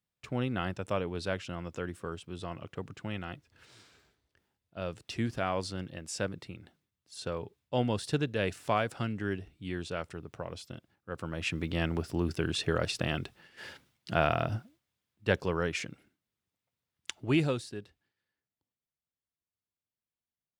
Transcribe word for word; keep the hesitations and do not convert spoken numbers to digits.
twenty-ninth. I thought it was actually on the thirty-first. It was on October twenty-ninth of two thousand seventeen. So almost to the day, five hundred years after the Protestant Reformation began with Luther's Here I Stand uh, declaration. We hosted